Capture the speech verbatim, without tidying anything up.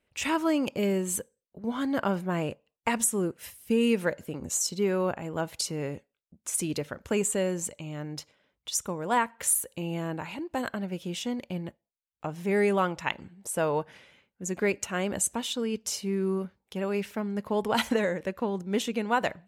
Traveling is one of my absolute favorite things to do. I love to see different places and just go relax. And I hadn't been on a vacation in a very long time. So it was a great time, especially to get away from the cold weather, the cold Michigan weather.